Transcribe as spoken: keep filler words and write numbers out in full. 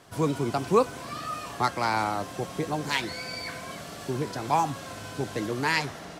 Phường phường Tam Phước hoặc là thuộc huyện Long Thành, thuộc huyện Trảng Bom, thuộc tỉnh Đồng Nai